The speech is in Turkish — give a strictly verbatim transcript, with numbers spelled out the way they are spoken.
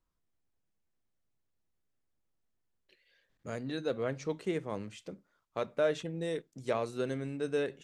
Bence de ben çok keyif almıştım. Hatta şimdi yaz döneminde de